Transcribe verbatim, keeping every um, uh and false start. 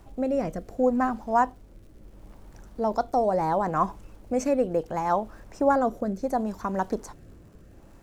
ไม่ได้อยากจะพูดมากเพราะว่าเราก็โตแล้วอะเนาะไม่ใช่เด็กๆแล้วพี่ว่าเราควรที่จะมีความรับผิดชอบ